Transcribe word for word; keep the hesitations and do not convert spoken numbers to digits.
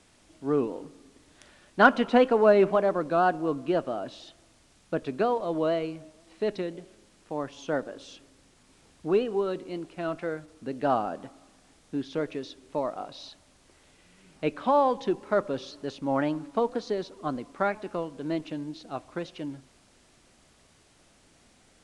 rule. Not to take away whatever God will give us, but to go away fitted for service. We would encounter the God who searches for us. A call to purpose this morning focuses on the practical dimensions of Christian